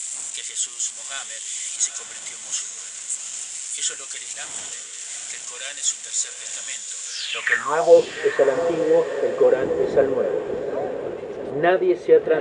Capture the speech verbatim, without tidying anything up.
que Jesús, Mohammed, y se convirtió en musulmán. Eso es lo que el Islam cree, que el Corán es un tercer testamento. Lo que el nuevo es al antiguo, el Corán es al nuevo. Nadie se ha